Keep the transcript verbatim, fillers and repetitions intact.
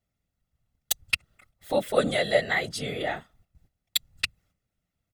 Fofonye le Nigeria.